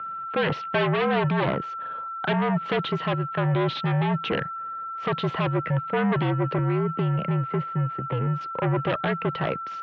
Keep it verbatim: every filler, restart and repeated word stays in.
First, by real ideas, I mean such as have a foundation in nature, such as have a conformity with the real being and existence of things or with their archetypes,